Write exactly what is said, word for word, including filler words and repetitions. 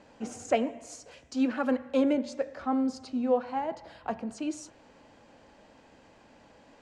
saints? Do you have an image that comes to your head? I can see